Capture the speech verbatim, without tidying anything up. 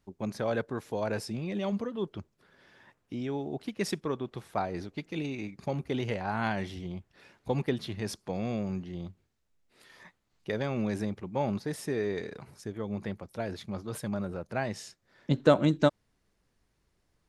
Quando você olha por fora assim, ele é um produto. E o, o que que esse produto faz? O que que ele, como que ele reage? Como que ele te responde? Quer ver um exemplo bom? Não sei se você, você viu algum tempo atrás, acho que umas duas semanas atrás. Então, então